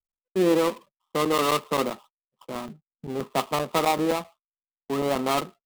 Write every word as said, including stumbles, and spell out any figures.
pero solo dos horas. O sea, nuestra franja horaria puede andar